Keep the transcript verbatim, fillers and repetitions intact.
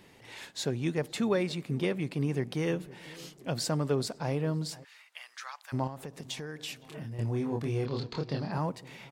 So you have two ways you can give. You can either give of some of those items and drop them off at the church, and then we will be able to put them out.